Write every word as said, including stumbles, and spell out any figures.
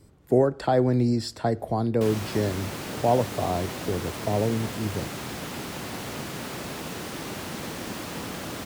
Four Taiwanese Taekwondo Jin qualified for the following event.